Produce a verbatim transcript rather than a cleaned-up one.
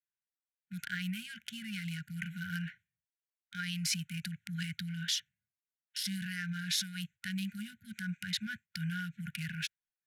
Mut Ain ei ole kirjailija korvaan. Ain siitä ei tullut puhe tulos. Syrjää vaan soittaa, niin kuin joku tamppais matto naapurkerros.